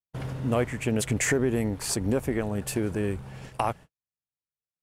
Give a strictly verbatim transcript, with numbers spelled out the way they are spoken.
Nitrogen is contributing significantly to the